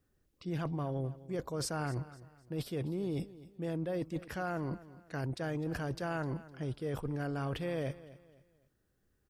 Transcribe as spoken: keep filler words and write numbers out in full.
ที่รับเหมาเวียกก่อสร้างในเขตนี้แม้นได้ติดข้างการจ่ายเงินค่าจ้างให้แก่คนงานลาวแท้